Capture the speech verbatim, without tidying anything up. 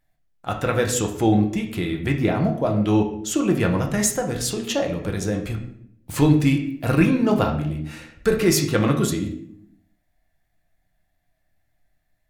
attraverso fonti che vediamo quando solleviamo la testa verso il cielo, per esempio. Fonti rinnovabili. Perché si chiamano così?